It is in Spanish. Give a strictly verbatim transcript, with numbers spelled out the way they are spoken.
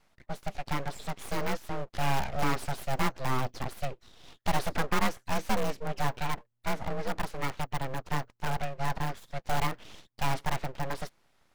justificando sus acciones sin que la sociedad lo ha hecho así. Pero si comparas ese mismo Joker, es el mismo personaje pero en otra, de otra escritora, que es por ejemplo, no sé